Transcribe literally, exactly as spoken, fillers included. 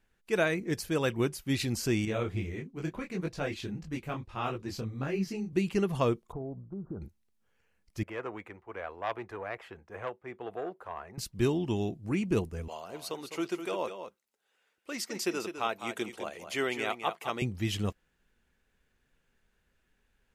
G'day, it's Phil Edwards, Vision C E O here, with a quick invitation to become part of this amazing beacon of hope called Vision. Together we can put our love into action to help people of all kinds build or rebuild their lives on the truth of God. Please consider the part you can play during our upcoming Vision of